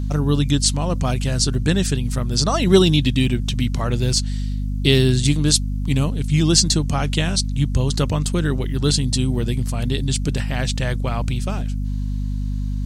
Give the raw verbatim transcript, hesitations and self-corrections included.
A lot of really good smaller podcasts that are benefiting from this. And all you really need to do to, to be part of this is you can just, you know, if you listen to a podcast, you post up on Twitter what you're listening to, where they can find it, and just put the hashtag W O W P five.